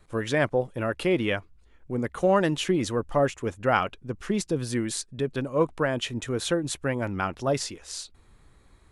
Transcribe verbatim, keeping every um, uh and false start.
For example, in Arcadia, when the corn and trees were parched with drought, the priest of Zeus dipped an oak branch into a certain spring on Mount Lycaeus.